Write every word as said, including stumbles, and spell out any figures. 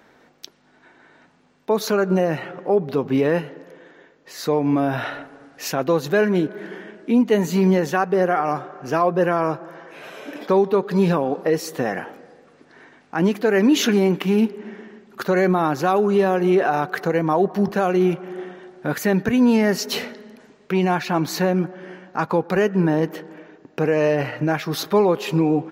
Posledné obdobie som sa dosť veľmi intenzívne zaberal, zaoberal touto knihou Ester. A niektoré myšlienky, ktoré ma zaujali a ktoré ma upútali, chcem priniesť, prinášam sem ako predmet pre našu spoločnú